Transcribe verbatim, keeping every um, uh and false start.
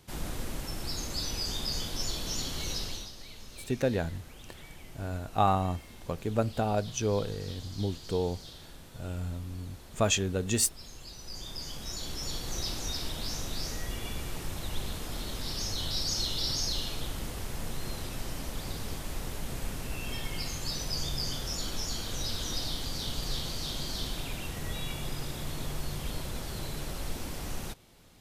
Tutti italiani. Eh, ha qualche vantaggio, è molto eh, facile da gestire.